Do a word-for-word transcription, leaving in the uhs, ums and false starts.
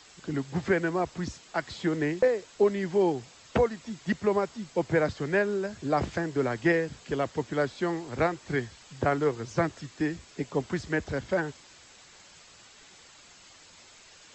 que le gouvernement puisse actionner et au niveau politique, diplomatique, opérationnel, la fin de la guerre, que la population rentre dans leurs entités et qu'on puisse mettre fin